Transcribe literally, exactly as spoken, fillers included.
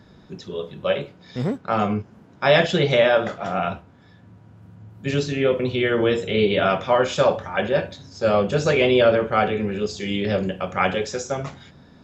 the tool if you'd like. Mm-hmm. um, I actually have uh, Visual Studio open here with a uh, PowerShell project. So just like any other project in Visual Studio, you have a project system.